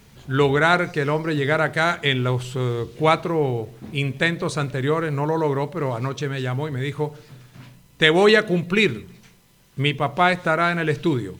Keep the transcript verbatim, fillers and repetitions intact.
lograr que el hombre llegara acá. En los uh, cuatro intentos anteriores no lo logró, pero anoche me llamó y me dijo, te voy a cumplir, mi papá estará en el estudio.